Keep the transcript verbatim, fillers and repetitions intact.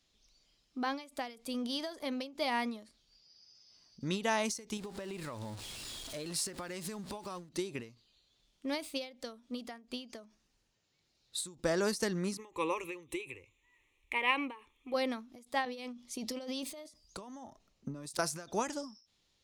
Van a estar extinguidos en veinte años. Mira a ese tipo pelirrojo. Él se parece un poco a un tigre. No es cierto, ni tantito. Su pelo es del mismo color de un tigre. Caramba. Bueno, está bien, si tú lo dices. ¿Cómo? ¿No estás de acuerdo?